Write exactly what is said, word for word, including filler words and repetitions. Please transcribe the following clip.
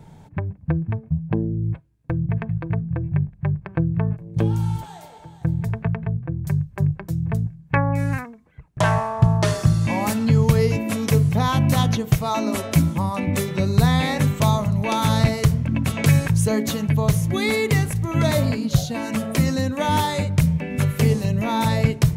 On your way through the path that you follow, on through the land far and wide, searching for sweet inspiration, feeling right, feeling right.